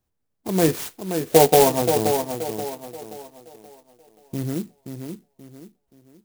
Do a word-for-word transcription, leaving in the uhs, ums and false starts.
Ah, mas, ah, mas qual, qual a razão? Qual, qual a razão? Qual, qual a razão? Uhum, uhum, uhum.